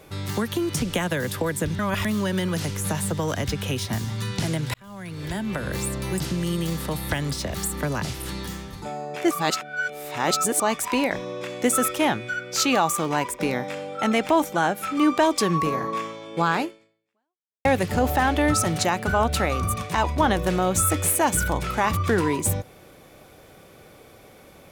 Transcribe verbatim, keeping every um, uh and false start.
working together towards empowering women with accessible education and empowering members with meaningful friendships for life. This This likes beer. This is Kim. She also likes beer. And they both love New Belgium beer. Why? They're the co-founders and jack of all trades at one of the most successful craft breweries